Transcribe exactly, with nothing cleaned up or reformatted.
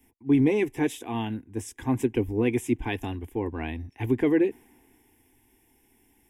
we may have touched on this concept of legacy Python before, Brian. Have we covered it?